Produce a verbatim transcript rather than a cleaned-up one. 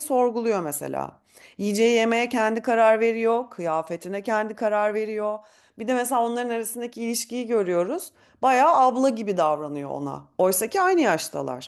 sorguluyor mesela. Yiyeceği yemeğe kendi karar veriyor, kıyafetine kendi karar veriyor. Bir de mesela onların arasındaki ilişkiyi görüyoruz. Bayağı abla gibi davranıyor ona. Oysa ki aynı yaştalar.